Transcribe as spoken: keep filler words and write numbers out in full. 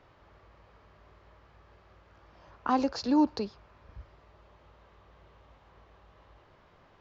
алекс лютый